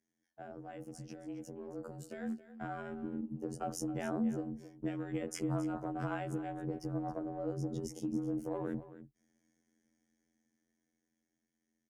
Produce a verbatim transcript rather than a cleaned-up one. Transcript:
Uh, life is a journey, it's a roller coaster. Um, there's ups and downs, and never get too hung up on the highs and never get too hung up on the lows, and just keep moving forward.